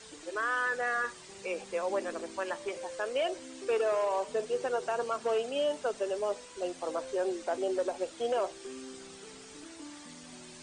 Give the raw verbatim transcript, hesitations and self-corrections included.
fin de semana, este, o bueno, lo que fue en las fiestas también, pero se empieza a notar más movimiento, tenemos la información también de los vecinos